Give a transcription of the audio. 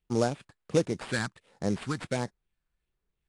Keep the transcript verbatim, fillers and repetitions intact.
left, click Accept, and switch back.